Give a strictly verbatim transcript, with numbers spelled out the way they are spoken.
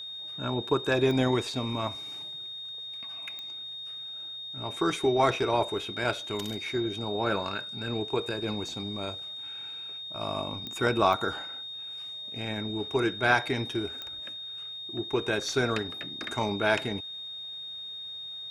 Now we'll put that in there with some, uh, now first we'll wash it off with some acetone, make sure there's no oil on it, and then we'll put that in with some uh, uh, thread locker, and we'll put it back into, we'll put that centering cone back in.